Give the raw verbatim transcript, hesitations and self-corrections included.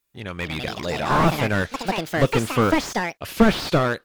you know, maybe you got laid off and are looking for, looking for a fresh start. A fresh start.